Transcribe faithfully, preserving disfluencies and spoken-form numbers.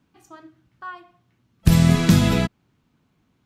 Next one. Bye.